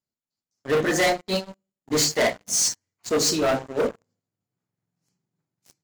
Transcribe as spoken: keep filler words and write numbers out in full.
representing distance. So C on board.